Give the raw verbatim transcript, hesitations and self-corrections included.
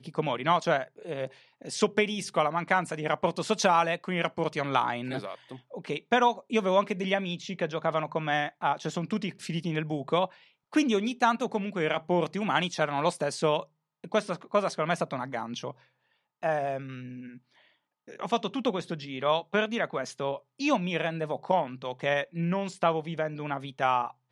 Hikikomori, no? Cioè eh, sopperisco alla mancanza di rapporto sociale con i rapporti online. Esatto. Ok, però io avevo anche degli amici che giocavano con me, a, cioè sono tutti finiti nel buco, quindi ogni tanto comunque i rapporti umani c'erano lo stesso, e questa cosa secondo me è stato un aggancio. Ehm, ho fatto tutto questo giro per dire questo: io mi rendevo conto che non stavo vivendo una vita